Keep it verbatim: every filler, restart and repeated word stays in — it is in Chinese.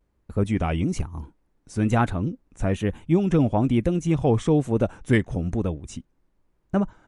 和巨大影响，孙嘉诚才是雍正皇帝登基后收服的最恐怖的武器。那么